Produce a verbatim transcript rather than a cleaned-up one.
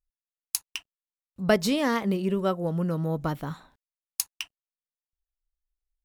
Bhajia nĩ irugagwo mũno Mombatha.